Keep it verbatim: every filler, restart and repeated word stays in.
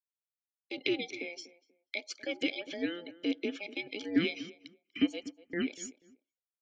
In any case, it's good that you found that everything is nice has its place.